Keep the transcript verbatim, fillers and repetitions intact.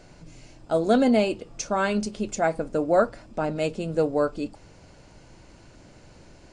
Eliminate trying to keep track of the work by making the work equal.